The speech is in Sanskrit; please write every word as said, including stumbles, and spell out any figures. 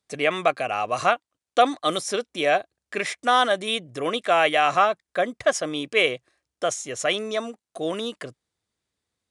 त्र्यम्बकरावः तम् अनुसृत्य कृष्णानदी द्रोणिकायाः कण्ठसमीपे तस्य सैन्यं कोणीकृ